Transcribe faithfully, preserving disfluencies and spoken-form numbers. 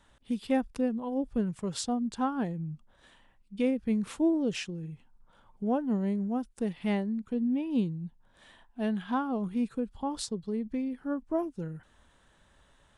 He kept them open for some time, gaping foolishly, wondering what the hen could mean, and how he could possibly be her brother.